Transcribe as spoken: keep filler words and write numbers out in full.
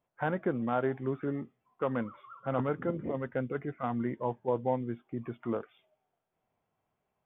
Heineken married Lucille Cummins, an American from a Kentucky family of bourbon whiskey distillers.